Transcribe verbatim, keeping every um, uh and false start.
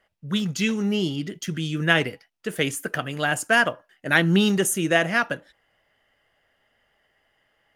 we do need to be united to face the coming last battle. And I mean to see that happen.